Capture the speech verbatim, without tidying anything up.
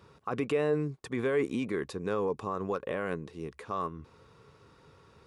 I began to be very eager to know upon what errand he had come.